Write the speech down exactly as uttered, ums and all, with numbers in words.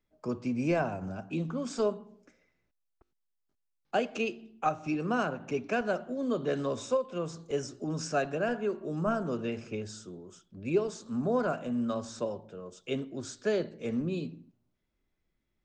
cotidiana. Incluso hay que afirmar que cada uno de nosotros es un sagrario humano de Jesús. Dios mora en nosotros, en usted, en mí.